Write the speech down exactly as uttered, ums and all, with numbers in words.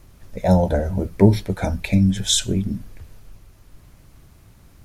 The elder would both become kings of Sweden.